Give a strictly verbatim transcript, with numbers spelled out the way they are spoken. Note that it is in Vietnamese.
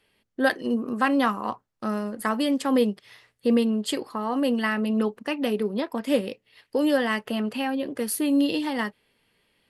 luận văn nhỏ, ờ, giáo viên cho mình thì mình chịu khó mình làm, mình nộp một cách đầy đủ nhất có thể, cũng như là kèm theo những cái suy nghĩ hay là